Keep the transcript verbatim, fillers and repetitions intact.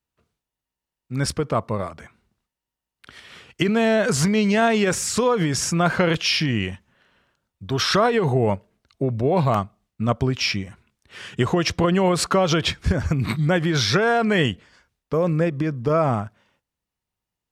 Не спита поради. І не зміняє совість на харчі, душа його у Бога на плечі. І хоч про нього скажуть навіжений, то не біда.